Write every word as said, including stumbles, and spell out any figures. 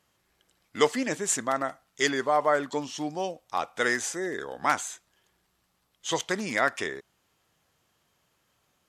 Los fines de semana elevaba el consumo a trece o más. Sostenía que